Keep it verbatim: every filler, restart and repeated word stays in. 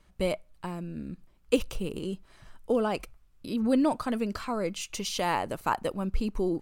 bit um, icky, or like we're not kind of encouraged to share the fact that when people